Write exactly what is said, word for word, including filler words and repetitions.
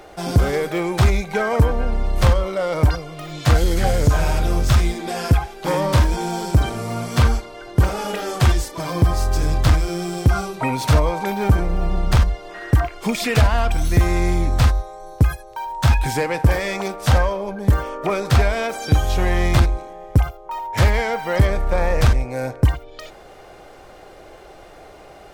Where do we go for love? Yeah. I don't see nothing new. What are we supposed to do? What are we supposed to do? Who should I believe? Cause everything you told me was just a dream. Everything uh,